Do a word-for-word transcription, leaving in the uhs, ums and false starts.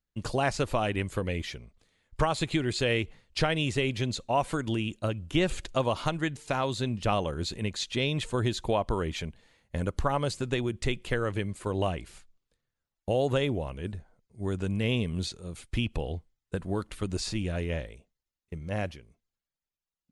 classified information. Prosecutors say Chinese agents offered Lee a gift of one hundred thousand dollars in exchange for his cooperation and a promise that they would take care of him for life. All they wanted were the names of people that worked for the C I A. Imagine.